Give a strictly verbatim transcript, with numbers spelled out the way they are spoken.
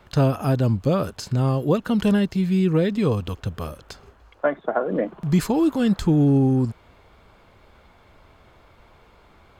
Doctor Adam Burt. Now, welcome to N I T V Radio, Doctor Burt. Thanks for having me. Before we go into